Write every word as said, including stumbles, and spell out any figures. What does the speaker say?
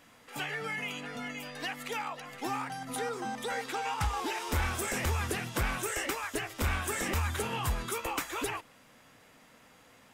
Are you ready? Let's go! One, two, three, come on! Let's bounce with it! Let's bounce with it! Let's bounce with it! Come on! Come on! Come on!